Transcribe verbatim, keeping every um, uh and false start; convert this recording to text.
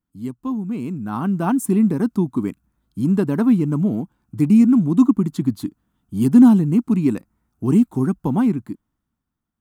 எப்பவுமே நான் தான் சிலிண்டர தூக்குவேன். இந்த தடவை என்னமோ திடீர்னு முதுகு பிடிச்சுக்கிச்சு. எதுனாலனே புரியல. ஒரே குழப்பமா இருக்கு.